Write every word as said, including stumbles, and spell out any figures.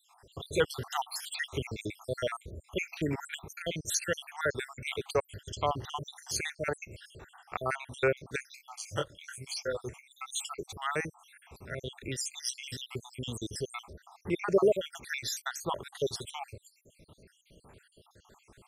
There's a fifteen minutes straight away that we need to talk to Tom Thompson and the straight away. It's easy to he had a lot of pace, that's not the case at all.